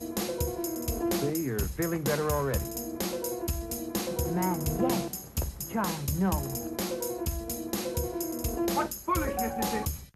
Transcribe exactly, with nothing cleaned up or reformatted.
See, you're feeling better already. Man, yes. Child, no. What foolishness is this?